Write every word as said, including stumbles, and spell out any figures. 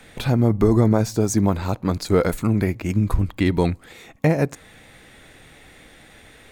Hortheimer Bürgermeister Simon Hartmann zur Eröffnung der Gegenkundgebung. Er